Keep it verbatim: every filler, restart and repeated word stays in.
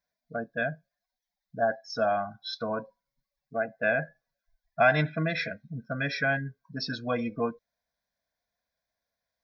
right there. That's uh, stored right there. And information. Information, this is where you go